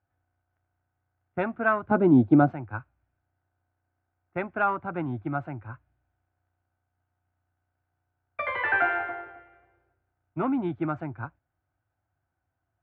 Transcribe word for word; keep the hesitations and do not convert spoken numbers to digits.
天ぷらを食べに行きませんか？天ぷらを食べに行きませんか？飲みに行きませんか？